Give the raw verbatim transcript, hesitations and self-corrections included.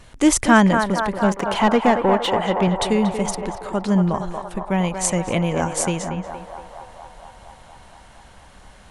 This kindness was because the Kattegat orchard had been too infested with codlin moth for Granny to save any last season.